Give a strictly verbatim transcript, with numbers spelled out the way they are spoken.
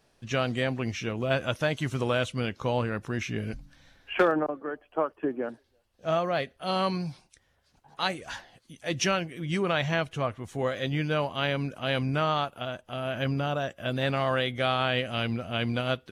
the John Gambling Show. La- uh, thank you for the last-minute call here. I appreciate it. Sure, no, great to talk to you again. All right. Um, I, uh, John, you and I have talked before, and you know I am I am not uh, I am not a, an N R A guy. I'm I'm not